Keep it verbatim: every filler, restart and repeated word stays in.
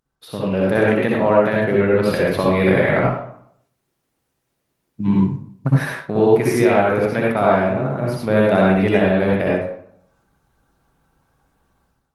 सुन लेते हैं, लेकिन ऑल टाइम फेवरेट तो सैड सॉन्ग ही रहेगा। हम्म। वो किसी आर्टिस्ट ने कहा है ना, उसमें गाने की लाइन में है